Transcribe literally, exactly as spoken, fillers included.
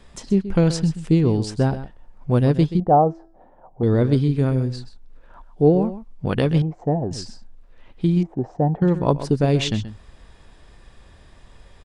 sensitive person feels that whatever he does, wherever he goes, or whatever he says, he is the center of observation.